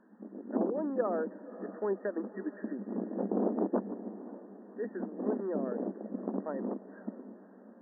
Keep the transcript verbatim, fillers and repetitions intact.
Now one yard is twenty-seven cubic feet. This is one yard of pine.